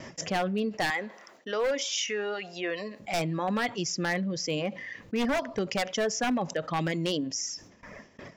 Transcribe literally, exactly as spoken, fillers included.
Kelvin Tan, Loh Shu-yun, and Mohammad Ismail Hussain, we hope to capture some of the common names.